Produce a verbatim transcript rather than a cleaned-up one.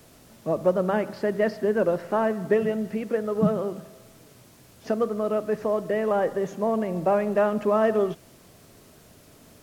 What Brother Mike said yesterday, there are five billion people in the world. Some of them are up before daylight this morning, bowing down to idols.